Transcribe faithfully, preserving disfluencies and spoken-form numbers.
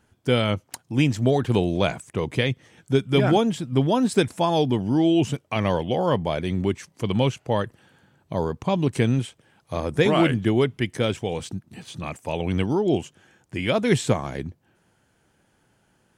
uh, leans more to the left, okay? The the yeah. ones the ones that follow the rules and are law-abiding, which for the most part are Republicans, uh, they right. wouldn't do it because, well, it's, it's not following the rules. The other side